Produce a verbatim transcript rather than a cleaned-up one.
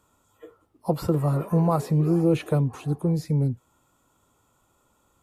Observar um máximo de dois campos de conhecimento